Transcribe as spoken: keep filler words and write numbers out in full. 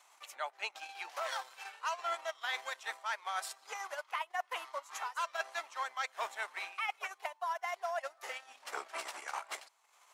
No, Pinky, you will. I'll learn the language if I must. You will gain the people's trust. I'll let them join my coterie. And you can buy their loyalty. Kill me in the ark.